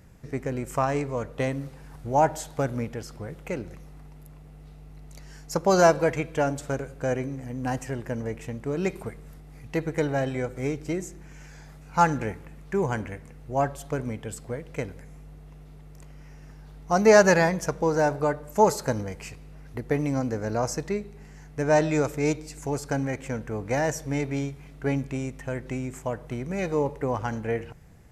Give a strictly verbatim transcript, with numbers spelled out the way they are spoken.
typically five or ten watts per meter squared Kelvin. Suppose I have got heat transfer occurring and natural convection to a liquid. A typical value of H is one hundred, two hundred watts per meter squared Kelvin. On the other hand, suppose I have got forced convection. Depending on the velocity, the value of H forced convection to a gas may be twenty, thirty, forty, may go up to one hundred.